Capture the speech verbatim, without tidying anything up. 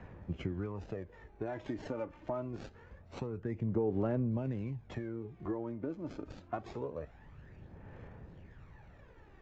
through real estate. They actually set up funds so that they can go lend money to growing businesses. Absolutely.